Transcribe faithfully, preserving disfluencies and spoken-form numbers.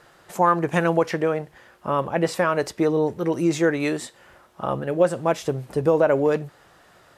form, depending on what you're doing. Um, I just found it to be a little little easier to use, um, and it wasn't much to, to build out of wood.